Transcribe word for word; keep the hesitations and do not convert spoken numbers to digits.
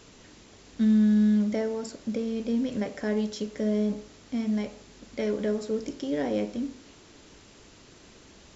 mm there was they they make like curry chicken and like there there was roti kirai I think